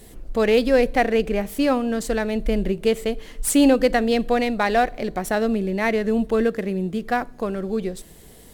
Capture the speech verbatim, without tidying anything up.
Por ello, esta recreación no solamente enriquece, sino que también pone en valor el pasado milenario de un pueblo que reivindica con orgullo